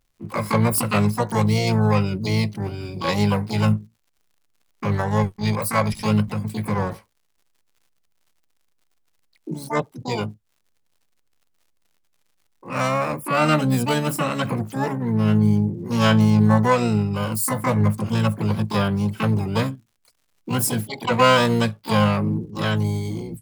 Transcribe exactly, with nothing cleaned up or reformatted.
بتأخر نفسك عن الخطوة دي، هو البيت والعيلة وكده. الموضوع بيبقى صعب شوية إنك تاخد فيه قرار. بالظبط كده. آه، فأنا بالنسبة لي مثلا أنا كدكتور، يعني يعني موضوع السفر مفتوح لنا في كل حتة يعني الحمد لله. بس الفكرة بقى إنك آم، يعني